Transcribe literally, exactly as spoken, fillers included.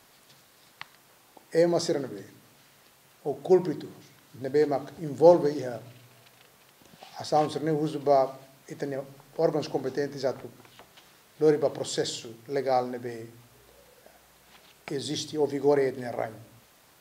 é uma cena nebe o culpito nebe mak envolve ia a sounds ne usuba itane órgãos competentes atu lori ba processo legal nebe existe o vigore ne rain